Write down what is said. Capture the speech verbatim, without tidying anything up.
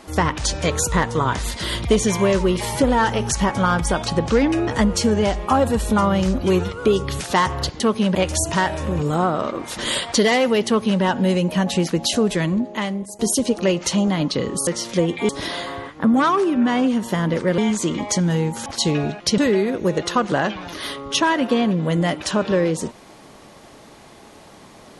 Fat Expat Life. This is where we fill our expat lives up to the brim until they're overflowing with big fat, talking about expat love. Today we're talking about moving countries with children and specifically teenagers. And while you may have found it really easy to move to Timbuktu with a toddler, try it again when that toddler is